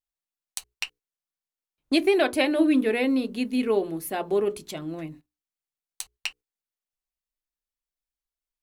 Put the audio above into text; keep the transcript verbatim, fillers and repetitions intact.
Nyithindo te nowinjore ni gidhi romo saa aboro tich ang'wen.